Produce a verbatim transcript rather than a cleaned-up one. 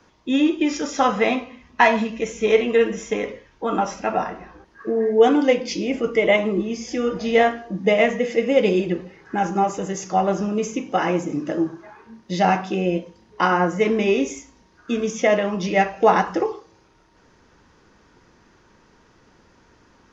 e isso só vem a enriquecer e engrandecer o nosso trabalho. O ano letivo terá início dia dez de fevereiro nas nossas escolas municipais, então, já que as E M E Is iniciarão dia quatro